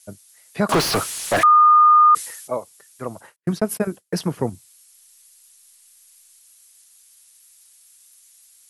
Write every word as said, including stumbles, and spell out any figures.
فيها قصة يعني اه دراما. في مسلسل اسمه فروم.